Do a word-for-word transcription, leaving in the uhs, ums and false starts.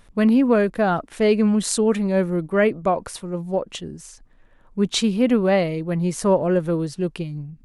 When he woke up, Fagin was sorting over a great box full of watches, which he hid away when he saw Oliver was looking.